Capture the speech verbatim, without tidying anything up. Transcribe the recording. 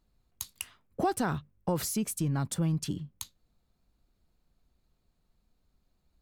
Quarter of sixty na twenty.